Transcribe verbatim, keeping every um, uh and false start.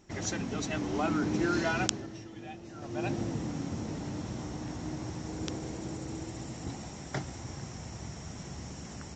Like I said, it does have a leather interior on it. I'll show you that here in a minute.